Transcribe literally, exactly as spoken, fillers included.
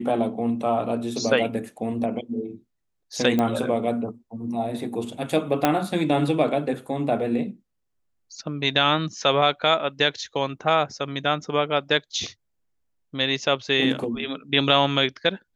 पहला कौन था, राज्यसभा का सही अध्यक्ष कौन था पहले, सही संविधान कह रहे सभा हो। का अध्यक्ष कौन था, ऐसे क्वेश्चन। अच्छा बताना, संविधान सभा का अध्यक्ष कौन था पहले। संविधान सभा का अध्यक्ष कौन था? संविधान सभा का अध्यक्ष मेरे हिसाब से बिल्कुल। भीम भीमराव अम्बेडकर।